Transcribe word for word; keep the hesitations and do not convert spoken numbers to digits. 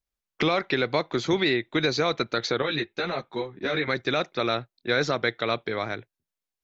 Clarkile pakkus huvi, kuidas jaotatakse rollid Tänaku, Jari-Mati Latvala ja Esa-Pekka Lapi vahel.